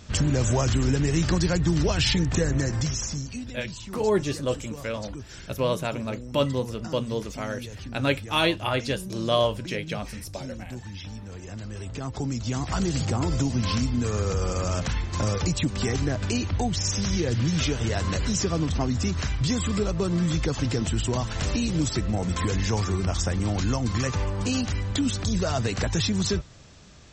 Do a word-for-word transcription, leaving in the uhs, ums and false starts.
To la voix de l'Amérique en direct de Washington, D C. A gorgeous looking film, as well as having like bundles and bundles of art. And like I, I just love Jake Johnson's Spider-Man. Un comédien américain d'origine euh, euh, éthiopienne et aussi euh, nigériane. Il sera notre invité, bien sûr de la bonne musique africaine ce soir et nos segments habituels, Georges Leonard Sagnon, l'anglais et tout ce qui va avec. Attachez-vous cette